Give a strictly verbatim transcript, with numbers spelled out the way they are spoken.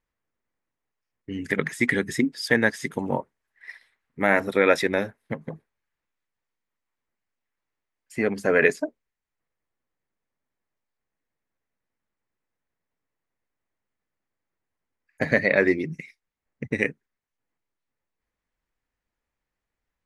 Mm, Creo que sí, creo que sí. Suena así como más relacionada. Sí, vamos a ver eso. Adivine.